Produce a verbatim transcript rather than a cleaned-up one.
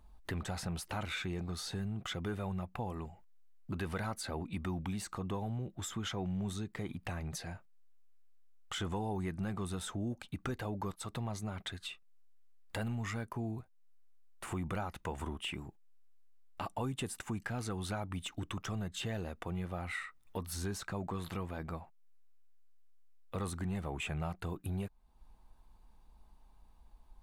Tymczasem starszy jego syn przebywał na polu. Gdy wracał i był blisko domu, usłyszał muzykę i tańce. Przywołał jednego ze sług i pytał go, co to ma znaczyć. Ten mu rzekł: twój brat powrócił, a ojciec twój kazał zabić utuczone ciele, ponieważ odzyskał go zdrowego. Rozgniewał się na to i nie